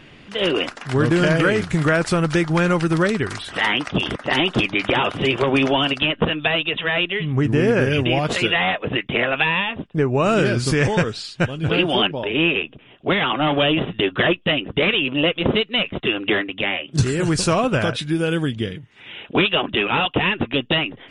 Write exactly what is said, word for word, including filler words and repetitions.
Doing? We're okay. doing great. Congrats on a big win over the Raiders. Thank you. Thank you. Did y'all see where we won against some Vegas Raiders? We did. We did. You didn't see it. that? Was it televised? It was. Yes, of yeah. course. Monday Night we won Football. Big. We're on our ways to do great things. Daddy even let me sit next to him during the game. Yeah, we saw that. I thought you do that every game. We're going to do all kinds of good things.